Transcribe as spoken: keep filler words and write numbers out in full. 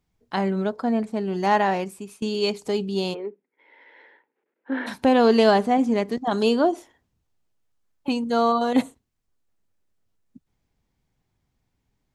Alumbro con el celular a ver si sí estoy bien. Pero le vas a decir a tus amigos. Ay, no.